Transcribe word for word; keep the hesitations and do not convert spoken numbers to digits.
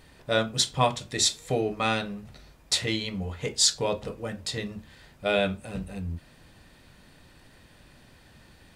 um, was part of this four-man team or hit squad that went in um, and, and